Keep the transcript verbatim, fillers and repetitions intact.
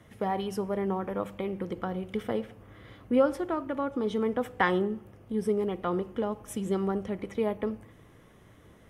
varies over an order of ten to the power eighty-five. We also talked about measurement of time using an atomic clock, cesium one thirty-three atom.